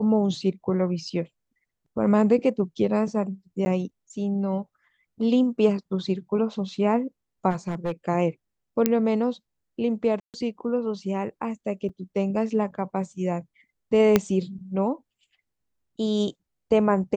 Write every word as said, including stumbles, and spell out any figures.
como un círculo vicioso. Por más de que tú quieras salir de ahí, si no limpias tu círculo social, vas a recaer. Por lo menos limpiar tu círculo social hasta que tú tengas la capacidad de decir no y te mantengas